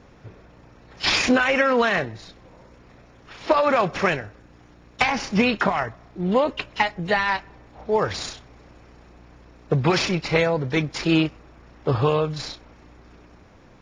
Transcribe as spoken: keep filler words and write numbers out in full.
Snyder lens, photo printer, S D card. Look at that horse. The bushy tail, the big teeth, the hooves.